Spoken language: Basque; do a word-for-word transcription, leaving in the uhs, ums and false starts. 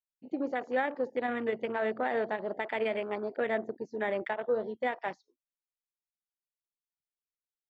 Biktimizazioa, kuestionamendu etengabekoa edota gertakariaren gaineko erantzukizunaren kargu egitea kasu.